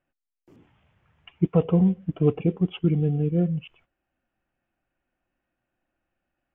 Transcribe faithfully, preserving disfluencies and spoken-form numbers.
И потом, этого требует современная реальность.